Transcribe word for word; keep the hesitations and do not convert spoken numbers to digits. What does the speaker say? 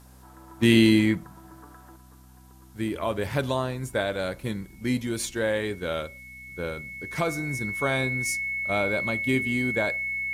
the the all the headlines that uh, can lead you astray, the the the cousins and friends uh, that might give you that